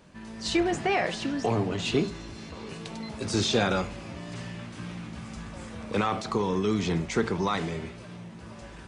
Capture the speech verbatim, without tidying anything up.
She was there. She was. Or was she? It's a shadow. An optical illusion, trick of light, maybe.